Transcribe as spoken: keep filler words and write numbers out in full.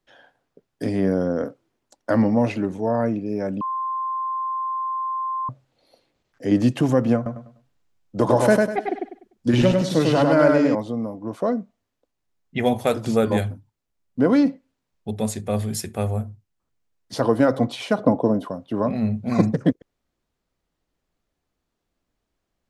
Et euh, à un moment, je le vois, il est à Lille, et il dit tout va bien. Donc en fait, les gens qui ne sont jamais allés en zone anglophone Ils vont croire se que tout disent, va bon, bien. mais oui, Pourtant, c'est pas vrai, c'est pas vrai. ça revient à ton t-shirt encore une fois, tu vois. Hmm, hmm.